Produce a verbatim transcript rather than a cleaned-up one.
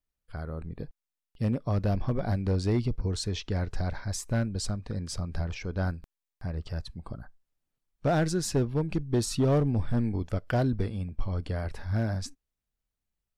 قرار میده. یعنی آدم‌ها به اندازه‌ای که پرسشگرتر هستند به سمت انسان‌تر شدن حرکت میکنن. و عرض سوم که بسیار مهم بود و قلب این پاگرد هست،